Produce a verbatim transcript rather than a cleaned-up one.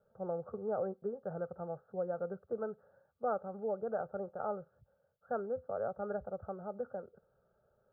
honom sjunga. Och det är inte heller för att han var så jävla duktig, men bara att han vågade, att han inte alls skämdes för det. Att han berättade att han hade skämt,